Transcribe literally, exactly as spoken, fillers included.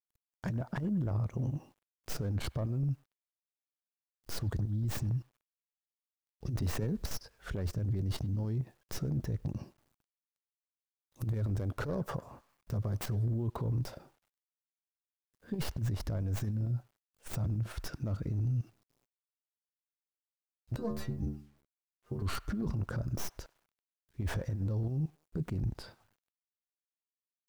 eine Einladung zu entspannen, zu genießen und dich selbst vielleicht ein wenig neu zu entdecken. Und während dein Körper dabei zur Ruhe kommt, richten sich deine Sinne sanft nach innen. Dorthin, wo du spüren kannst, wie Veränderung beginnt.